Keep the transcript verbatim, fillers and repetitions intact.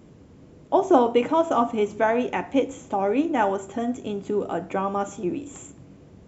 also because of his very epic story that was turned into a drama series